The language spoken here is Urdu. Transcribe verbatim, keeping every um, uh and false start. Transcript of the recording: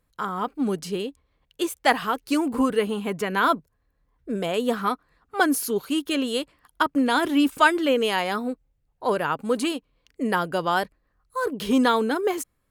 آپ مجھے اس طرح کیوں گھور رہے ہیں جناب؟ میں یہاں منسوخی کے لیے اپنا ری فنڈ لینے آیا ہوں، اور آپ مجھے ناگوار اور گھناؤنا محسوس